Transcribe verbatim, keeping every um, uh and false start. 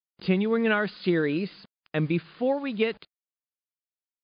continuing in our series, and before we get